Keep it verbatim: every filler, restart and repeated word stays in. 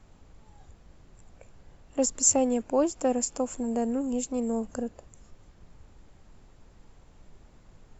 расписание поезда ростов на дону нижний новгород